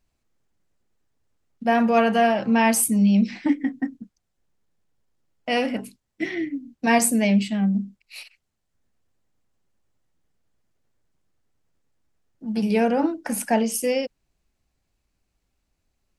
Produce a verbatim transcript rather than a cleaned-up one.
Ben bu arada Mersinliyim. Evet. Mersin'deyim şu anda. Biliyorum. Kız Kalesi